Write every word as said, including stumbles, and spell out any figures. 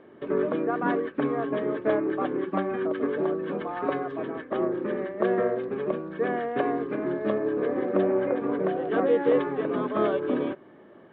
Já na riquinha tem o pé de bater banha, tá precisando de uma área pra dançar o tchê, tchê, tchê. Já me disse que não vai, que nem